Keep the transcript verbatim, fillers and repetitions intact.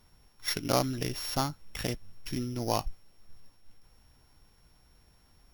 se nomment les Saint-Crépinois.